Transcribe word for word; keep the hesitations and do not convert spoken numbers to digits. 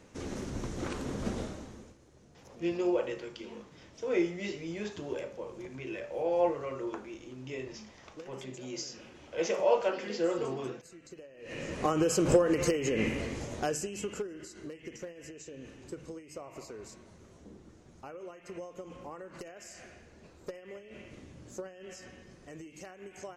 we know what they're talking about. So we used we used to airport, we meet like all around the world, be Indians, Portuguese, I say all countries around the world. On this important occasion, as these recruits make the transition to police officers, I would like to welcome honored guests, family, friends, and the Academy class.